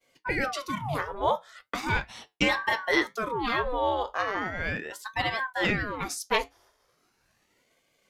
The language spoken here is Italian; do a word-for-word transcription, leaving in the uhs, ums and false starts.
Invece torniamo eh, e torniamo a sapere aspetta